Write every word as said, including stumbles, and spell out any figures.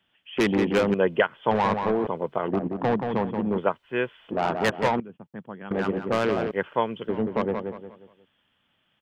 chez les jeunes garçons, entre autres. On va parler des conditions de vie de nos artistes, la réforme de certains programmes agricoles, la réforme du régime forestier.